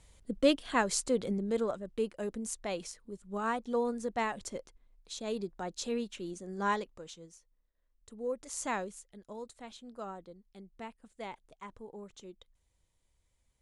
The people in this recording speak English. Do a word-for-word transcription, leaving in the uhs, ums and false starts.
The big house stood in the middle of a big open space with wide lawns about it, shaded by cherry trees and lilac bushes. Toward the south, an old-fashioned garden, and back of that the apple orchard.